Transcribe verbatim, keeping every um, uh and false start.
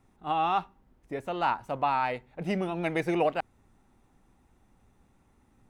อ๋อเสียสละสบายทีมึงเอาเงินไปซื้อรถอะ